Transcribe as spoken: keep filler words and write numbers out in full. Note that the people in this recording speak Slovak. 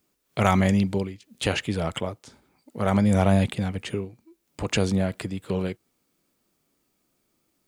rameny boli ťažký základ. Rameny na raňajky, na večeru, počas dňa, kedykoľvek.